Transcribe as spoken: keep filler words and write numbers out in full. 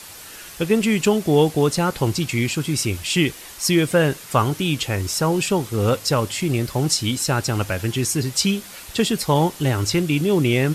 而根据中国国家统计局数据显示，四月份房地产销售额较去年同期下降了 百分之四十七， 这是从两千零六年